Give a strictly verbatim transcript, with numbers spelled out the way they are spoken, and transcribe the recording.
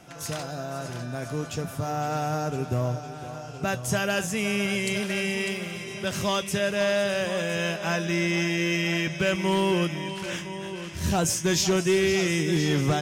نگو که فردا بدتر از اینی، به خاطر علی بمون، خسته شدی و